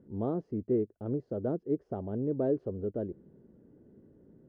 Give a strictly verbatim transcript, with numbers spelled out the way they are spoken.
माँ सीतेक आमी सदांच एक सामान्य बायल समजतालीं.